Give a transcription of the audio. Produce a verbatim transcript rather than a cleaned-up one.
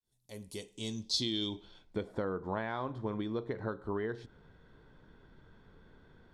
and get into the third round. When we look at her career,